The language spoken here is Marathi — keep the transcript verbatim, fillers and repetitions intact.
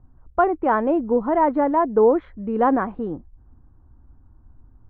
पण त्याने गुहराजाला दोष दिला नाही.